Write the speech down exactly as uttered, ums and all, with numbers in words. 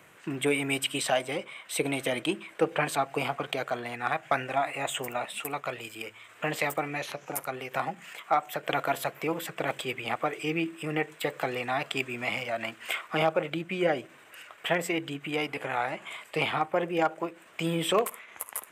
जो इमेज की साइज़ है सिग्नेचर की। तो फ्रेंड्स आपको यहाँ पर क्या कर लेना है, पंद्रह या सोलह सोलह कर लीजिए। फ्रेंड्स यहाँ पर मैं सत्रह कर लेता हूँ, आप सत्रह कर सकते हो। सत्रह के बी, यहाँ पर ए बी यूनिट चेक कर लेना है के बी में है या नहीं। और यहाँ पर डी पी आई, फ्रेंड्स ये डी पी आई दिख रहा है, तो यहाँ पर भी आपको तीन सौ